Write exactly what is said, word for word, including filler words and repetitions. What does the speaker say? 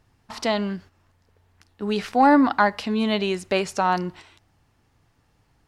Often we form our communities based on